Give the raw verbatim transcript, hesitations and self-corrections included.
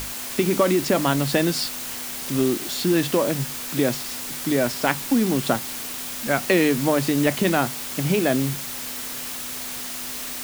det kan godt irritere mig, når Sandes, du ved, side af historien bliver, bliver sagt uimodsagt. Ja. Øh, hvor jeg siger, jeg kender en helt anden